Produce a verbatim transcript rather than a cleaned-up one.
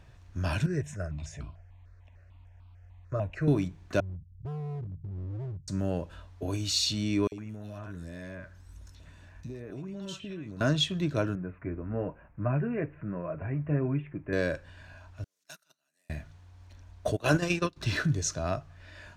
マルエツなんですよ。まあ今日言ったもう美味しいお芋があるね。で、お芋の種類も何種類かあるんですけれども、マルエツのは大体美味しくて、あの中がね、黄金色っていうんですか、